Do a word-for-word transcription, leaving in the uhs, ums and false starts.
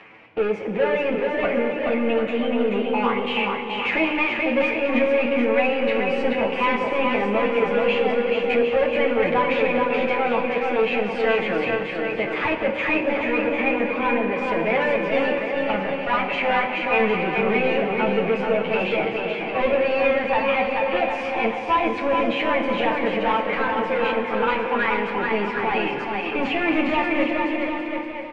is very important in maintaining the arch. Treatment for this injury can range from simple casting and immobilization to open reduction internal fixation surgery. The type of treatment will depend upon the severity of the fracture and the degree of the dislocation. Over the years, I've had fits and fights with insurance adjusters about compensation for my clients with these claims. Insurance adjusters